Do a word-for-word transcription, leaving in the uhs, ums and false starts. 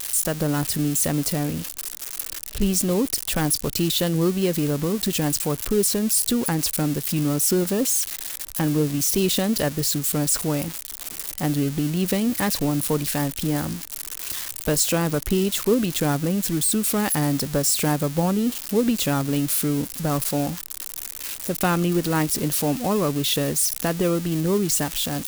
Stade-de-Latulippe Cemetery. Please note, transportation will be available to transport persons to and from the funeral service and will be stationed at the Soufrière Square and will be leaving at one forty-five p m Bus driver Page will be traveling through Soufrière and bus driver Bonnie will be traveling through Belfort. The family would like to inform all well-wishers that there will be no reception